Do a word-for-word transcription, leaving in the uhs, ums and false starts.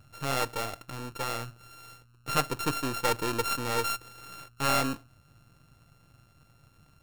heard that and uh, have the tissues ready, listeners. Um,